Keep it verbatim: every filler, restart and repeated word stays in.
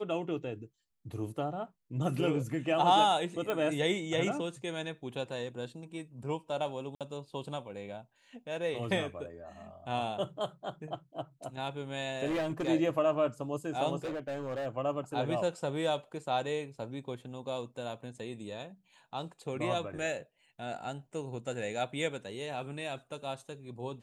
को डाउट होता है ध्रुव तारा मतलब इसका क्या हाँ, मतलब, मतलब ऐसे, यही यही सोच के मैंने पूछा था ये प्रश्न कि ध्रुव तारा बोलूंगा तो सोचना पड़ेगा। अरे सोचना पड़ेगा हाँ यहाँ पे मैं चलिए अंक दीजिए फटाफट, समोसे समोसे का टाइम हो रहा है, फटाफट से अभी तक सभी आपके सारे सभी क्वेश्चनों का उत्तर आपने सही दिया है। अंक छोड़िए, अब मैं अंक तो होता जाएगा। आप ये बताइए, हमने अब तक आज तक बहुत